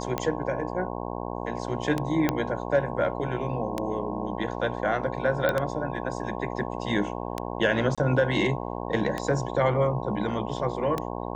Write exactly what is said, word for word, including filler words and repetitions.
السويتشات بتاعتها. السويتشات دي بتختلف بقى كل لون و- و- وبيختلف. يعني عندك الازرق ده مثلا للناس اللي بتكتب كتير، يعني مثلا ده بي ايه الاحساس بتاعه اللي هو انت بي- لما تدوس على الزرار